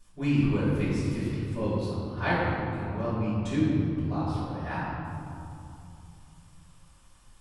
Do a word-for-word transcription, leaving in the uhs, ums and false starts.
We who have faced fifty foes on the high ground can well meet two in the Palazzo Royale.